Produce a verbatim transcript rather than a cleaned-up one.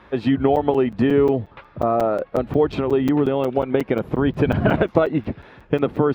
as you normally do. Uh, unfortunately, you were the only one making a three tonight. I thought you, in the first